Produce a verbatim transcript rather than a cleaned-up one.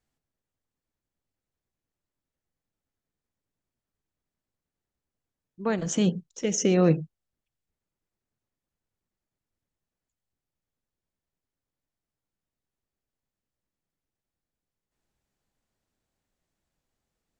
Bueno, sí, sí, sí, uy.